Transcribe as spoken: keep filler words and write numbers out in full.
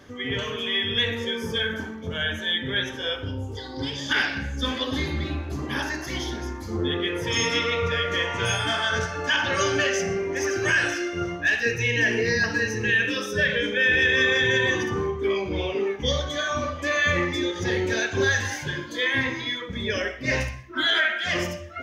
We only live to serve, try to grace the delicious. Don't believe me? Politicians, they can take, they can touch. After all this, this is France. Argentina here, this never second best. Come on, put your name, you take a glance, and can you be our guest?